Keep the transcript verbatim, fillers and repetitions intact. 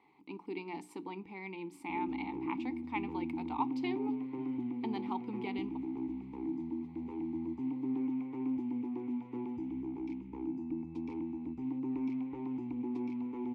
including a sibling pair named Sam and Patrick, kind of like adopt him and then help him get involved.